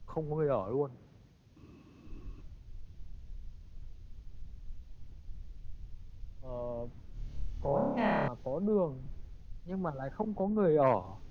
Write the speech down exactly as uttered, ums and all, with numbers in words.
Không có người ở luôn. Ờ, có nhà có đường nhưng mà lại không có người ở.